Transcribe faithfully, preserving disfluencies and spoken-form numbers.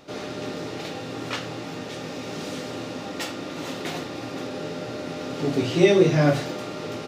Over here we have